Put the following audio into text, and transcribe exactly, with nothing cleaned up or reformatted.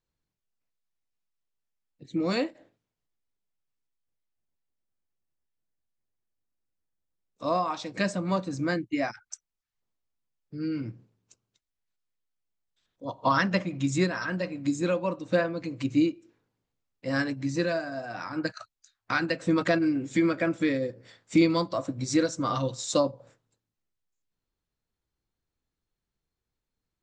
اسمه ايه؟ اه، عشان كده سموه اسمنت يعني. امم. و- وعندك الجزيره، عندك الجزيره برضو فيها اماكن كتير. يعني الجزيره عندك عندك في مكان في مكان في في منطقه في الجزيره اسمها اهو الصاب.